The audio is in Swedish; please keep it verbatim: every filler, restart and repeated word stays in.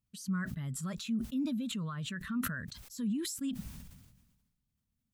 Smart beds let you individualize your comfort, so you sleep